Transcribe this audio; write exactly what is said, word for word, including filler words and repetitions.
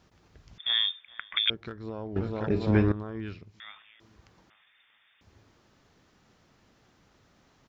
Как зовут? Я тебя ненавижу.